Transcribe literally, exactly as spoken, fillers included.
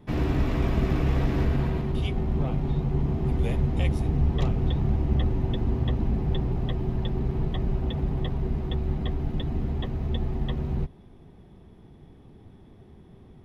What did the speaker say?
Keep right. And then exit right.